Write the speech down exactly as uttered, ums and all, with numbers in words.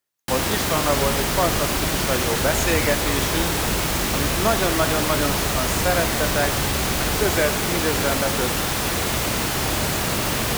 Ott Istvánnal volt egy fantasztikusan jó beszélgetésünk, amit nagyon-nagyon-nagyon sokan szerettetek, közel tízezren betöltött